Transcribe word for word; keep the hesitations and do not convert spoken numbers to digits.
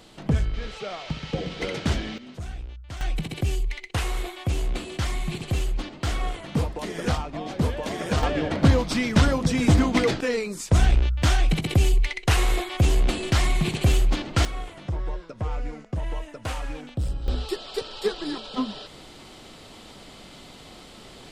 Check this out. Real G, real G, do real things.